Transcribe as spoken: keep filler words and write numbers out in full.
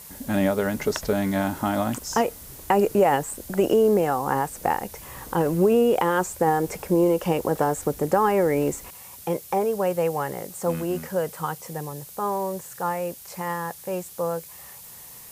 Any other interesting uh, highlights? I, I, yes, the email aspect. Uh, we asked them to communicate with us with the diaries in any way they wanted. So mm-hmm. we could talk to them on the phone, Skype, chat, Facebook.